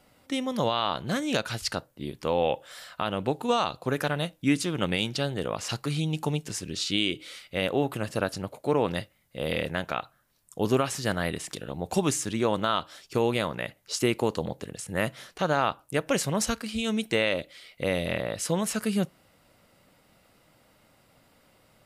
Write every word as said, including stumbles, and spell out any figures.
っていうものは何が価値かっていうと、あの、僕はこれからね、YouTube のメインチャンネルは作品にコミットするし、えー、多くの人たちの心をね、えー、なんか、踊らすじゃないですけれども、鼓舞するような表現をね、していこうと思ってるんですね。ただ、やっぱりその作品を見て、えー、その作品を